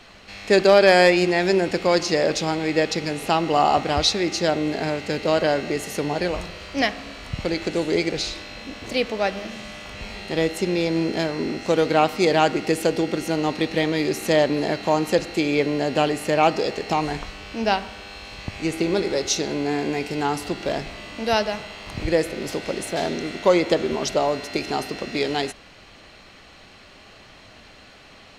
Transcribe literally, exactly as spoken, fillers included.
Teodora i Nevena, takođe članovi dečijeg ansambla Abraševića. Teodora, jesi se umorila? Ne. Koliko dugo igraš? Tri i po godine. Reci mi, koreografije radite sad ubrzano, pripremaju se koncerti, da li se radujete tome? Da. Jeste imali već neke nastupe? Da, da. Gde ste nastupali sve? Koji je tebi možda od tih nastupa bio najspešniji?